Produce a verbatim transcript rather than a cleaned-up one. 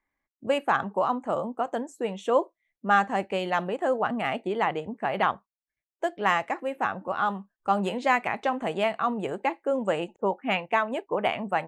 Vi phạm của ông Thưởng có tính xuyên suốt, mà thời kỳ làm bí thư Quảng Ngãi chỉ là điểm khởi động. Tức là các vi phạm của ông còn diễn ra cả trong thời gian ông giữ các cương vị thuộc hàng cao nhất của Đảng và